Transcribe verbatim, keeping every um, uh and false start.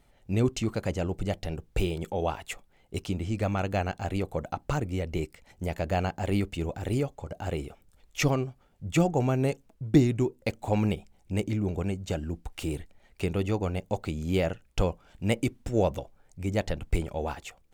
ne otiyo kaka jalup jatend piny owacho e kind higa mar gana ariyo kod apar gi adek nyaka gana ariyo piero ariyo kod ariyo. Chon jogo mane bedo e komni ne iluongo ni jalup ker, kendo jogo ne ok yier to ne ipuodho gi jatend piny owacho.